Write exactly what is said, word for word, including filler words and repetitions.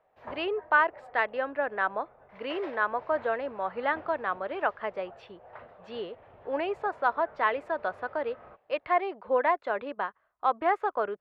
green park ଷ୍ଟାଡିୟମର ନାମ green ନାମକ ଜଣେ ମହିଳାଙ୍କ ନାମରେ ରଖାଯାଇଛି, ଯିଏ ଉଣେଇଶ ଶହ ଚାଳିଶ ଦଶକରେ ଏଠାରେ ଘୋଡ଼ା ଚଢ଼ିବା ଅଭ୍ୟାସ କରୁ